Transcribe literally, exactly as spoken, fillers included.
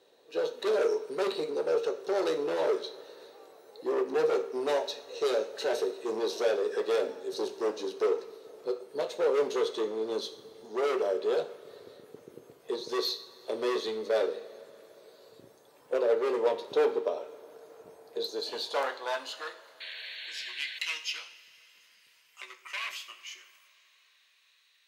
Just go, making the most appalling noise. You would never not hear traffic in this valley again if this bridge is built. But much more interesting than this road idea is this amazing valley. What I really want to talk about is this historic landscape, this unique culture, and the craftsmanship